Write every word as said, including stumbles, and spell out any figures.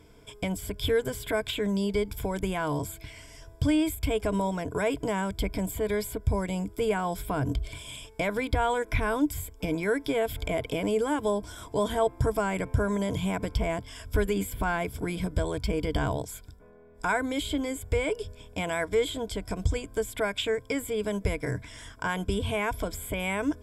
and secure the structure needed for the owls. Please take a moment right now to consider supporting the Owl Fund. Every dollar counts, and your gift at any level will help provide a permanent habitat for these five rehabilitated owls. Our mission is big, and our vision to complete the structure is even bigger. On behalf of Sam,